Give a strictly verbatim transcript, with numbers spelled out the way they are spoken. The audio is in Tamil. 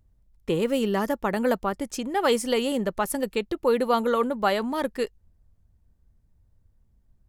தேவையில்லாத படங்கள பாத்து சின்ன வயசுலயே இந்த பசங்க கெட்டுப் போயிடுவாங்களோன்னு பயமா இருக்கு.